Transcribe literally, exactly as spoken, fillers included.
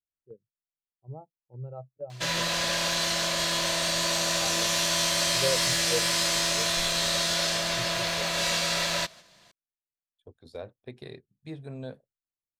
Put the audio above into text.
istiyorum. Ama onları attığı anda Çok güzel. Peki bir gününü